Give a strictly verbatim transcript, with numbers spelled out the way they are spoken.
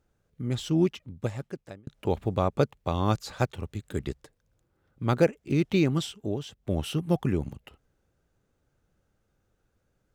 مےٚ سوٗنچ بہٕ ہیکہٕ تمہِ تحفہٕ باپت پانژھ ہتھَ رۄپیہ كڈِتھ ، مگر اے ٹی ایمس اوس پونسہٕ مۄکلیومُت۔